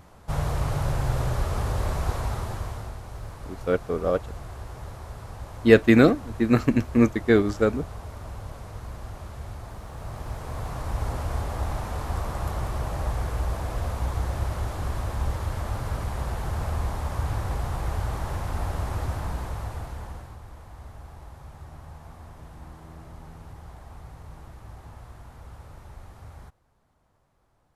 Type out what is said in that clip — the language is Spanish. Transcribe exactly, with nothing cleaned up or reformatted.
Me gusta ver todo la bachata. ¿Y a ti no? ¿A ti no, no te quedó gustando?